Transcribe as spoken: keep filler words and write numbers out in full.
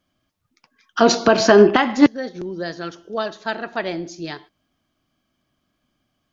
Els percentatges d'ajudes als quals fa referència